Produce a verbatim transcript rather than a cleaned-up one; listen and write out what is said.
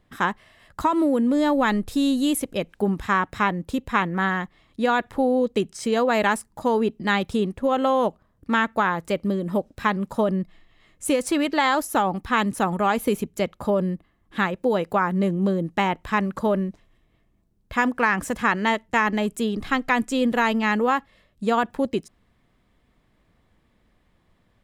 นะคะข้อมูลเมื่อวันที่ยี่สิบเอ็ดกุมภาพันธ์ที่ผ่านมายอดผู้ติดเชื้อไวรัสโควิด สิบเก้า ทั่วโลกมากกว่า เจ็ดหมื่นหกพัน คนเสียชีวิตแล้ว สองพันสองร้อยสี่สิบเจ็ด คนหายป่วยกว่า หนึ่งหมื่นแปดพัน คนท่ามกลางสถานการณ์ในจีนทางการจีนรายงานว่ายอดผู้ติด